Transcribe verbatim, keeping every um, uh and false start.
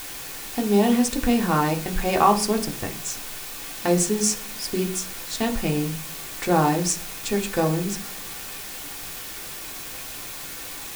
And man has to pay high and pay all sorts of things. Ices, sweets, champagne, drives, church-goings,